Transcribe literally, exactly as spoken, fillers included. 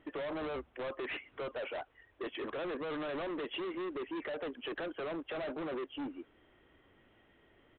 oamenilor poate fi tot așa. Deci, într-adevăr, noi luăm decizii, de fiecare dată încercăm să luăm cea mai bună decizie.